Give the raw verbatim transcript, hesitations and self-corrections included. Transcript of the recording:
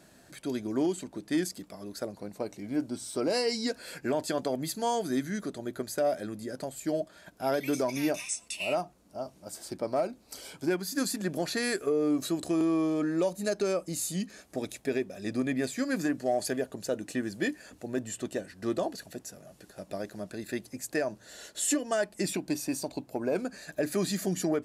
plutôt rigolo sur le côté, ce qui est paradoxal encore une fois avec les lunettes de soleil, l'anti-endormissement, vous avez vu, quand on met comme ça, elle nous dit attention, arrête de dormir, voilà. Ah, ça c'est pas mal. Vous avez possibilité aussi de les brancher euh, sur votre euh, l'ordinateur ici pour récupérer bah, les données bien sûr, mais vous allez pouvoir en servir comme ça de clé U S B pour mettre du stockage dedans parce qu'en fait ça, ça apparaît comme un périphérique externe sur Mac et sur P C sans trop de problème. Elle fait aussi fonction web